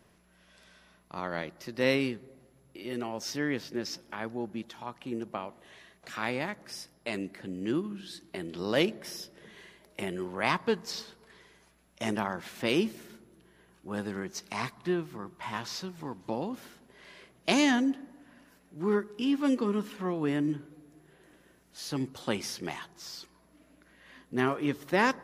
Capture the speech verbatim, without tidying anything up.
All right, today, in all seriousness, I will be talking about kayaks and canoes and lakes and rapids and our faith, whether it's active or passive or both. And we're even going to throw in some placemats. Now, if that